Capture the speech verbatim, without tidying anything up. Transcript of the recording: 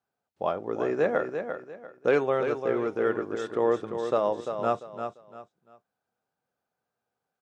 Why were they there? They learned that they were there to restore themselves. Nothing.